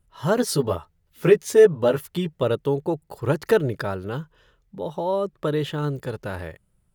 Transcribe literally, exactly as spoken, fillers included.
हर सुबह फ़्रिज से बर्फ की परतों को खुरच कर निकालना बहुत परेशान करता है।